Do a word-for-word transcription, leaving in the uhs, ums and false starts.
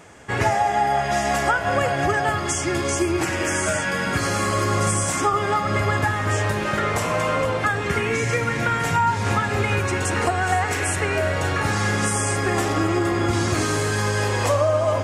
I'm weak without you, Jesus. So lonely without you. I need you in my life. I need you to cleanse me. Spirit,